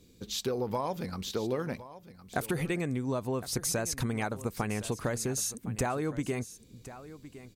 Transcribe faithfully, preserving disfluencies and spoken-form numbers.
It's still evolving. I'm still learning. After hitting a new level of success coming out of the financial crisis, Dalio began...